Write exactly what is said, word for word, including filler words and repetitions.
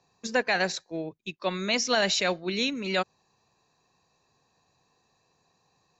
de cadascú, i com més la deixeu bullir millor.